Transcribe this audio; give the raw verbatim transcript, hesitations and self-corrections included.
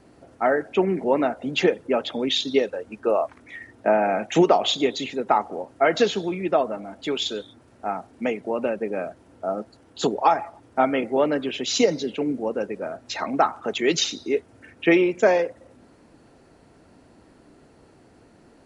而中国呢，的确要成为世界的一个呃主导世界秩序的大国，而这时候遇到的呢，就是啊美国的这个呃阻碍啊，美国呢就是限制中国的这个强大和崛起，所以在